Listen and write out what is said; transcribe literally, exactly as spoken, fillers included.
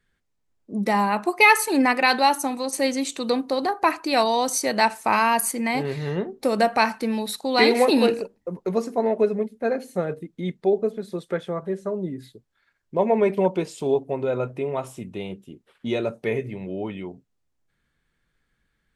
Dá, porque assim, na graduação vocês estudam toda a parte óssea da face, né? Uhum. Toda a parte muscular, Tem uma enfim. coisa, você falou uma coisa muito interessante e poucas pessoas prestam atenção nisso. Normalmente uma pessoa, quando ela tem um acidente e ela perde um olho,